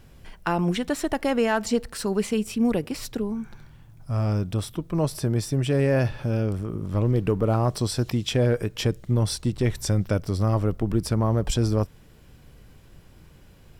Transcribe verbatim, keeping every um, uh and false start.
A můžete se také vyjádřit k souvisejícímu registru? Dostupnost si myslím, že je velmi dobrá, co se týče četnosti těch center. To znamená, v republice máme přes